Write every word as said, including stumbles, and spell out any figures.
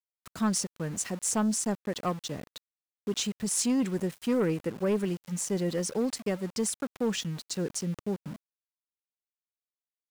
consequence had some separate object, which he pursued with a fury that Waverley considered as altogether disproportioned to its importance.